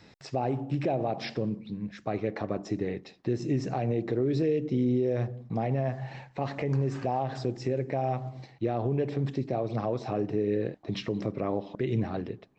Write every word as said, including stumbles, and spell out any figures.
zwei Gigawattstunden Speicherkapazität. Das ist eine Größe, die meiner Fachkenntnis nach so circa ja, hundertfünfzigtausend Haushalte den Stromverbrauch beinhaltet.